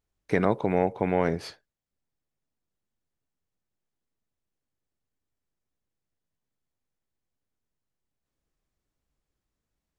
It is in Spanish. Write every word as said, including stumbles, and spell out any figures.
Que no, ¿cómo, cómo es?